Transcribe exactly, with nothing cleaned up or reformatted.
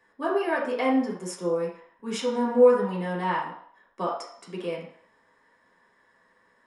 When we are at the end of the story, we shall know more than we know now. But, to begin,